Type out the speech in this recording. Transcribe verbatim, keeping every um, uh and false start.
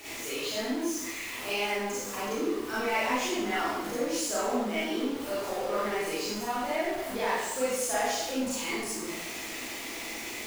organizations, and I didn't, I mean, I, I should have known. There's so many occult organizations out there. Yes. With such intense